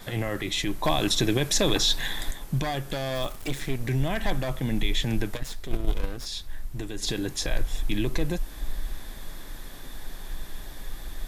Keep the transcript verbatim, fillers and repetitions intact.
in order to issue calls to the web service. But uh, if you do not have documentation, the best clue is the WSDL itself. You look at the